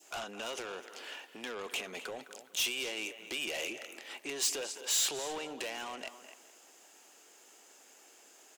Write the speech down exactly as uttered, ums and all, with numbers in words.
Another neurochemical, G A B A, is the slowing down